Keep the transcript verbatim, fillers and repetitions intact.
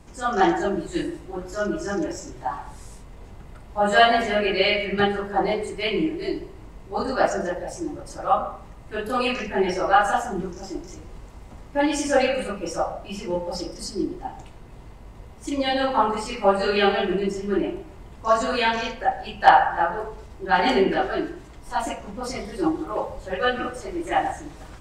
점 만점 기준 오 점 이 점이었습니다. 거주하는 지역에 대해 불만족하는 주된 이유는 모두가 짐작하시는 것처럼 교통이 불편해서가 사십육 퍼센트, 편의시설이 부족해서 이십오 퍼센트 순입니다. 십 년 후 광주시 거주 의향을 묻는 질문에 거주 의향이 있다, 있다라고 라는 응답은 사십구 퍼센트 정도로 절반도 채 되지 않았습니다.